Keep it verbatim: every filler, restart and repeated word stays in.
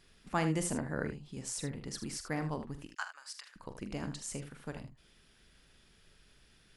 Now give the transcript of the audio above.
Find this in a hurry, he asserted as we scrambled with the utmost difficulty down to safer footing.